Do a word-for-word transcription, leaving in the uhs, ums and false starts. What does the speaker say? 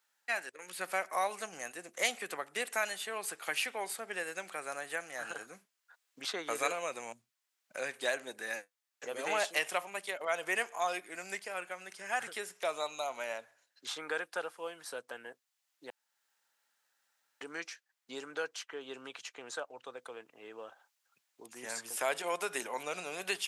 Ya dedim bu sefer aldım yani dedim. En kötü bak bir tane şey olsa, kaşık olsa bile dedim kazanacağım yani dedim. Bir şey geliyor. Kazanamadım o. Evet, gelmedi yani. Ya ama işin... etrafımdaki yani benim önümdeki arkamdaki herkes kazandı ama yani. İşin garip tarafı oymuş zaten. Yani yirmi üç, yirmi dört çıkıyor, yirmi iki çıkıyor mesela ortada kalıyor. Eyvah. Bu yani sadece o da değil. Onların önü de çıkıyor.